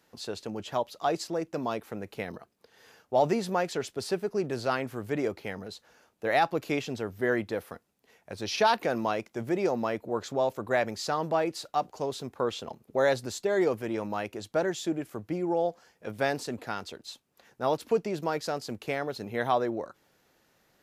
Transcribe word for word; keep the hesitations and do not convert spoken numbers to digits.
system, which helps isolate the mic from the camera. While these mics are specifically designed for video cameras, their applications are very different. As a shotgun mic, the video mic works well for grabbing sound bites up close and personal, whereas the stereo video mic is better suited for B-roll, events, and concerts. Now let's put these mics on some cameras and hear how they work.